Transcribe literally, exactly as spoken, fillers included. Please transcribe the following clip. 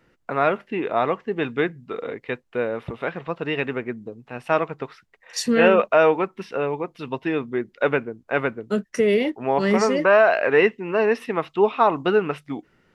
انا علاقتي علاقتي بالبيض كانت في, في اخر فتره دي غريبه جدا، تحسها علاقه توكسيك. اشمعنى؟ انا أنا ما كنتش انا ما كنتش بطيء البيض ابدا ابدا. اوكي ومؤخرا ماشي. بقى لقيت ان انا نفسي مفتوحه على البيض المسلوق.